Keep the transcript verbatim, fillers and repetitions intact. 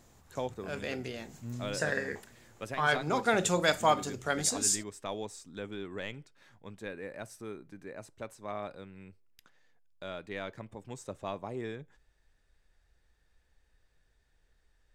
of N B N. Mm. So I'm not going to talk about Fiber to the Premises. Alle Lego Star Wars Level ranked und der, der erste der, der erste Platz war ähm, äh, der Kampf auf Mustafa, weil